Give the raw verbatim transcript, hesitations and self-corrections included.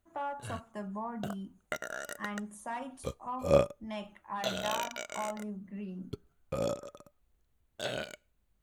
Parts of the body and sides of neck are dark olive green.